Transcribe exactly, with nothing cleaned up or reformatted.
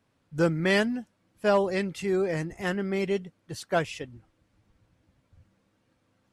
The men fell into an animated discussion.